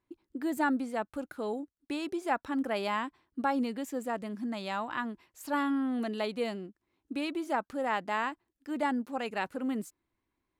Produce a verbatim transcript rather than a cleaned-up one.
गोजाम बिजाबफोरखौ बे बिजाब फानग्राया बायनो गोसो जादों होन्नायाव आं स्रां मोनलायदों। बे बिजाबफोरा दा गोदान फरायग्राफोरमोन।